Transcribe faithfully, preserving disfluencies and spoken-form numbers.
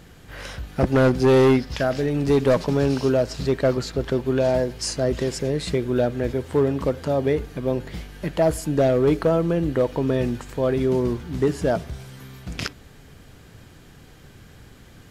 আপনার যে ট্রাভেলিং যে ডকুমেন্টগুলো আছে, যে কাগজপত্রগুলো সাইটে আছে সেগুলো আপনাকে পূরণ করতে হবে এবং attach the requirement document for your visa.